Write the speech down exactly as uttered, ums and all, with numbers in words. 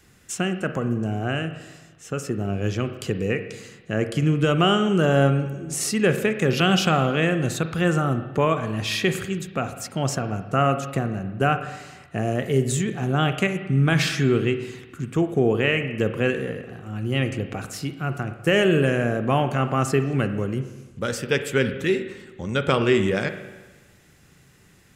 Saint-Apollinaire, ça c'est dans la région de Québec, euh, qui nous demande euh, si le fait que Jean Charest ne se présente pas à la chefferie du Parti conservateur du Canada euh, est dû à l'enquête mâchurée plutôt qu'aux règles de pré- euh, en lien avec le parti en tant que tel. Euh, bon, qu'en pensez-vous, M. Boily? Bien, c'est d'actualité. On en a parlé hier.